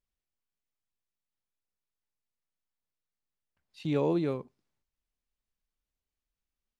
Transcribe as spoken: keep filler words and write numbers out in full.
Sí, obvio.